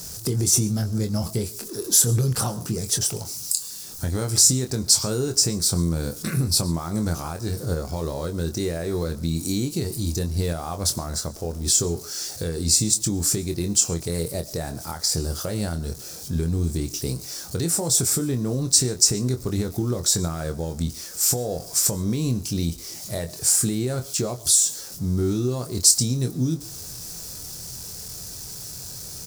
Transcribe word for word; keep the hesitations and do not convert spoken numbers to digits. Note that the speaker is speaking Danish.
Det vil sige, at man vil nok ikke, så lønkrav bliver ikke så stor. Man kan i hvert fald sige, at den tredje ting, som, som mange med rette holder øje med, det er jo, at vi ikke i den her arbejdsmarkedsrapport, vi så i sidste uge, fik et indtryk af, at der er en accelererende lønudvikling. Og det får selvfølgelig nogen til at tænke på det her Goldilocks-scenarie, hvor vi får formentlig, at flere jobs møder et stigende udbud